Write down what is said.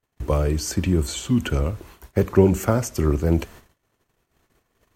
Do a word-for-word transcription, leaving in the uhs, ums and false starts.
by city of Suta had grown faster than